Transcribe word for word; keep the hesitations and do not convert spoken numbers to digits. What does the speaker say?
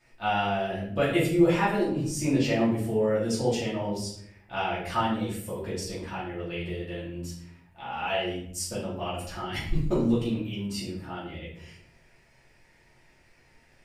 Uh, but if you haven't seen the channel before, this whole channel's uh, Kanye focused and Kanye related, and I spend a lot of time looking into Kanye.